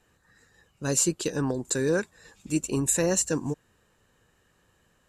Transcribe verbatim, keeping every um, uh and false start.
Wy sykje in monteur dy't yn fêste moaie